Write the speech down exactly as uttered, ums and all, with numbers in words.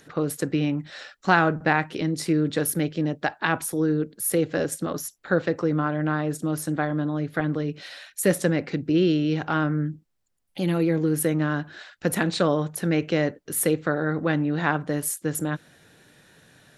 opposed to being plowed back into just making it the absolute safest, most perfectly modernized, most environmentally friendly system it could be. Um, you know, you're losing a potential to make it safer when you have this, this math.